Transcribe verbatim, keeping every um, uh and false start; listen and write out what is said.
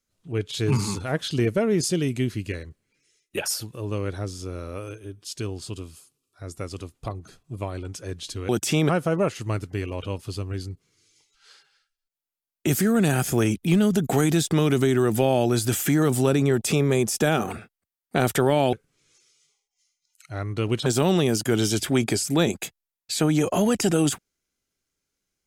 which is mm-hmm. actually a very silly, goofy game. Yes. Although it has, uh, it still sort of has that sort of punk violent edge to it. Well, Team Hi-Fi Rush reminded me a lot of for some reason. If you're an athlete, you know the greatest motivator of all is the fear of letting your teammates down. After all, and uh, which is only as good as its weakest link. So you owe it to those